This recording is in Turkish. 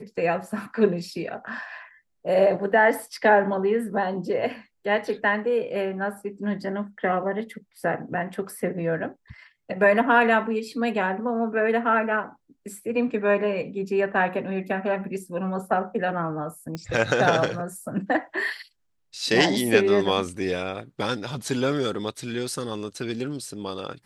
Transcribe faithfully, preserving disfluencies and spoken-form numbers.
de yapsam konuşuyor. E, bu dersi çıkarmalıyız bence. Gerçekten de e, Nasrettin Hoca'nın fıkraları çok güzel. Ben çok seviyorum. E, böyle hala bu yaşıma geldim ama böyle hala isterim ki böyle gece yatarken uyurken falan birisi bana masal falan anlatsın, işte fıkra anlatsın. Yani Şey seviyorum. inanılmazdı ya. Ben hatırlamıyorum. Hatırlıyorsan anlatabilir misin bana?